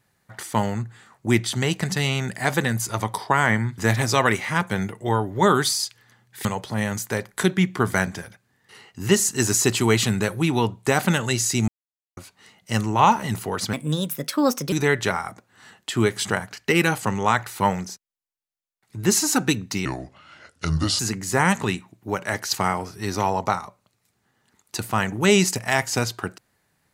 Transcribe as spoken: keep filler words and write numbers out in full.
phone, which may contain evidence of a crime that has already happened, or worse, criminal plans that could be prevented. This is a situation that we will definitely see more of, and law enforcement needs the tools to do their job, to extract data from locked phones. This is a big deal, and this is exactly what X-Files is all about. To find ways to access protection